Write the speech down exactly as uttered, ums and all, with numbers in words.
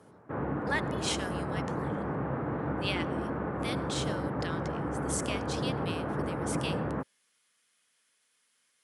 Let me show you my plan. The Abbé then showed Dantes the sketch he had made for their escape.